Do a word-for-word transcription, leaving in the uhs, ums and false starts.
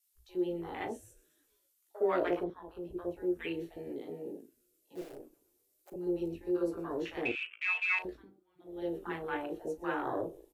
doing this, or like I'm helping people through grief and, and you know, moving through those emotions. I kind of want to live my life as well